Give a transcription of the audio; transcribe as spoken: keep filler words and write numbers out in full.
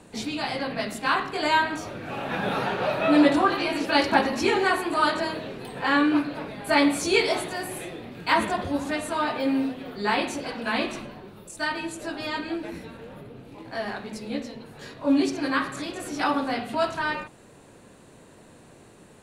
Schwiegereltern beim Skat gelernt. Eine Methode, die er sich vielleicht patentieren lassen sollte. Ähm, sein Ziel ist es, erster Professor in Light at Night Studies zu werden. Äh, ambitioniert. Um Licht in der Nacht dreht es sich auch in seinem Vortrag.